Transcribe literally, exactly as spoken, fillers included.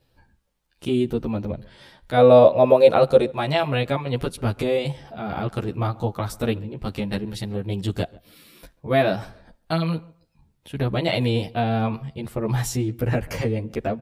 Gitu teman-teman. Kalau ngomongin algoritmanya, mereka menyebut sebagai uh, algoritma co-clustering. Ini bagian dari machine learning juga. Well, um, sudah banyak ini um, informasi berharga yang kita